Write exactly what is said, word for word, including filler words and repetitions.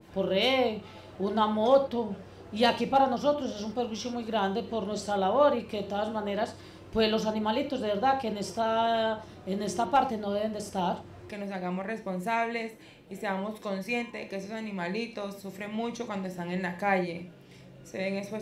Correr, una moto, y aquí para nosotros es un perjuicio muy grande por nuestra labor y que de todas maneras pues los animalitos de verdad que en esta, en esta parte no deben de estar. Que nos hagamos responsables y seamos conscientes que esos animalitos sufren mucho cuando están en la calle, se ven expuestos